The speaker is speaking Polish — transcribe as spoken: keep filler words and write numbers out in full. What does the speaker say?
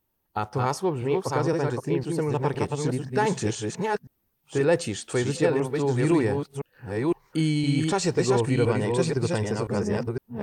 A to hasło brzmi, okazja tańczyć z tymi tłustym na parkiecie, czyli ty tańczysz, nie? Ty lecisz, twoje życie po prostu wiruje. I w czasie tego wirowania, i w czasie tego tańca jest okazja